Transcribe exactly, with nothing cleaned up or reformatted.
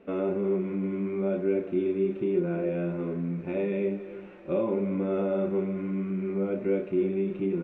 Ahum Vajrakili Kilayahum Hey Om Ahum Vajrakili Kilayahum